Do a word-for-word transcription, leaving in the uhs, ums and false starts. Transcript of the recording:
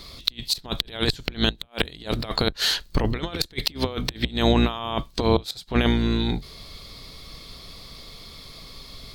citiți materiale suplimentare, iar dacă problema respectivă devine una, să spunem,